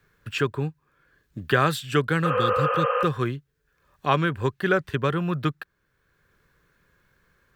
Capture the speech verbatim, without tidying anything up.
ଯୋଗୁଁ ଗ୍ୟାସ୍ ଯୋଗାଣ ବାଧାପ୍ରାପ୍ତ ହୋଇ ଆମେ ଭୋକିଲା ଥିବାରୁ ମୁଁ ଦୁଃଖ